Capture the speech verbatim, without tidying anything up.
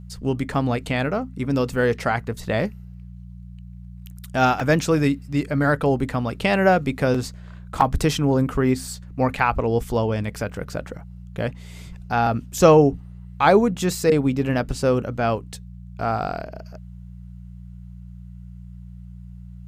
will become like Canada, even though it's very attractive today. Uh, eventually, the, the America will become like Canada because competition will increase, more capital will flow in, et cetera, et cetera. Okay, um, so I would just say we did an episode about uh,